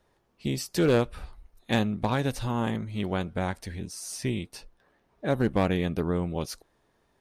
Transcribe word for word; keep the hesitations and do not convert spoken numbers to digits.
He stood up, and by the time he went back to his seat, everybody in the room was